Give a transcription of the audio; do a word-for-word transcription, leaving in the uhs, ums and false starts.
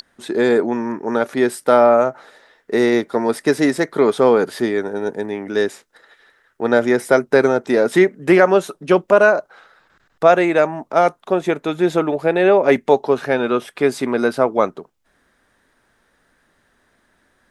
eh, un- una fiesta, eh, ¿cómo es que se dice? Crossover, sí, en, en- en inglés. Una fiesta alternativa. Sí, digamos, yo para, para ir a, a conciertos de solo un género, hay pocos géneros que sí me les aguanto.